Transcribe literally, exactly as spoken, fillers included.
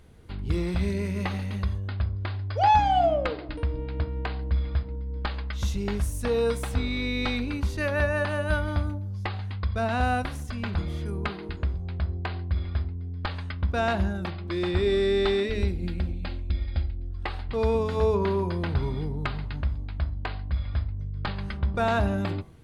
Yeah. Woo! She sells seashells by the seashore, by the bay. Oh, by the